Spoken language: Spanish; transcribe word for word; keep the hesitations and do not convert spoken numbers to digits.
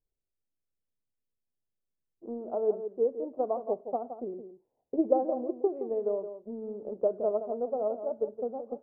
Mm, A ver, si es un trabajo fácil y gano mucho dinero mm, en tra- trabajando para otra persona,